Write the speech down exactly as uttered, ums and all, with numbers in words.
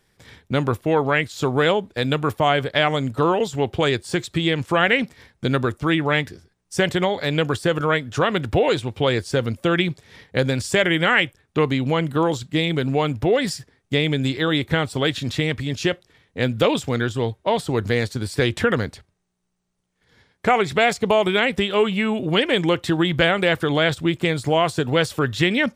Number four ranked Sorrel and number five Allen Girls will play at six p.m. Friday. The number three ranked Sentinel and number seven ranked Drummond Boys will play at seven thirty. And then Saturday night, there'll be one girls game and one boys game in the Area Consolation Championship, and those winners will also advance to the state tournament. College basketball tonight, the O U women look to rebound after last weekend's loss at West Virginia.